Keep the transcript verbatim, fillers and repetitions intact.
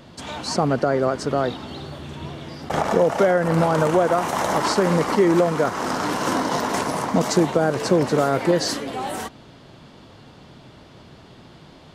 Summer day like today. Well, bearing in mind the weather, I've seen the queue longer. Not too bad at all today, I guess.